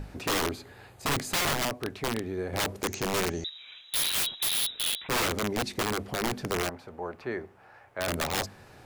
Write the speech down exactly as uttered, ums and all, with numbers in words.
volunteers. It's an exciting opportunity to help the community. Four of them each get an appointment to the R A M S A board too. And the